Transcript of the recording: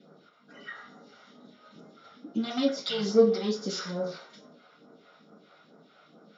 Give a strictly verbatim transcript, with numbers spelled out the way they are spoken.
Немецкий язык двести слов.